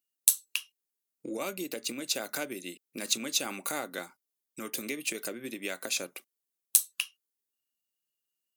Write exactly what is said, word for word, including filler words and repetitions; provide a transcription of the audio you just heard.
Wagita kimwe kya kabiri na kimwe kya mukaaga notunga ebicweka bibiri bya kashatu.